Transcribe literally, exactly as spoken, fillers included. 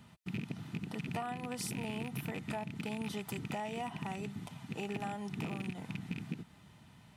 The town was named for Captain Jedediah Hyde, a landowner.